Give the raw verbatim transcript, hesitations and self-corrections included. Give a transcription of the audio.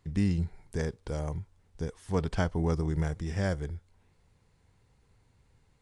be that um, that for the type of weather we might be having.